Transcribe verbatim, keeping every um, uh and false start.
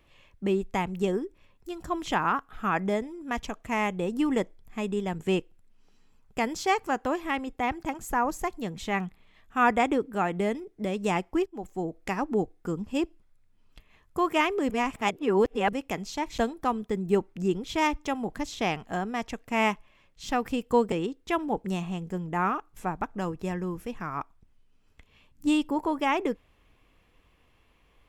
bị tạm giữ, nhưng không rõ họ đến Majorca để du lịch hay đi làm việc. Cảnh sát vào tối hai mươi tám tháng sáu xác nhận rằng họ đã được gọi đến để giải quyết một vụ cáo buộc cưỡng hiếp. Cô gái mười ba khai vụ với cảnh sát tấn công tình dục diễn ra trong một khách sạn ở Majorca sau khi cô nghỉ trong một nhà hàng gần đó và bắt đầu giao lưu với họ. Dì của cô gái được